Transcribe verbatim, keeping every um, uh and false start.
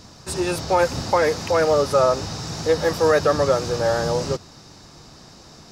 You just point, point, point one of those um, infrared thermal guns in there and it'll